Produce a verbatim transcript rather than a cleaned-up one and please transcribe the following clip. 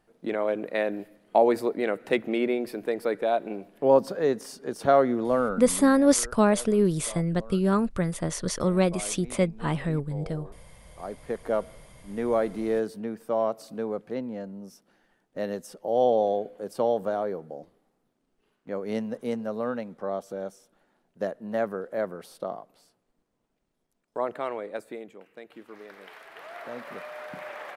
you know, and, and always, you know, take meetings and things like that. And well, it's, it's, it's how you learn. The sun was scarcely risen, but the young princess was already seated by her window. I pick up new ideas, new thoughts, new opinions, and it's all, it's all valuable, you know, in, in the learning process that never, ever stops. Ron Conway, S V Angel, thank you for being here. Thank you.